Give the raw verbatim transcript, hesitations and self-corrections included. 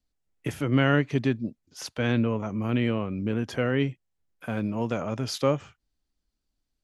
if America didn't spend all that money on military and all that other stuff,